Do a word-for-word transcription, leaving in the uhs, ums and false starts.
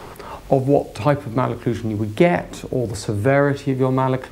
of what type of malocclusion you would get or the severity of your malocclusion.